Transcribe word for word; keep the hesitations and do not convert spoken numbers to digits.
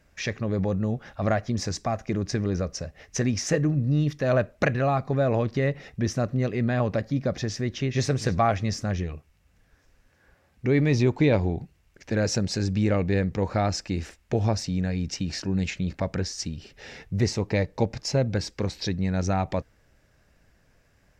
Všechno vybodnu a vrátím se zpátky do civilizace. Celých sedm dní v téhle prdelákové lhotě by snad měl i mého tatíka přesvědčit, že jsem se vážně snažil. Dojmy z Jokiahu, které jsem se sbíral během procházky v pohasínajících slunečních paprscích, vysoké kopce bezprostředně na západ,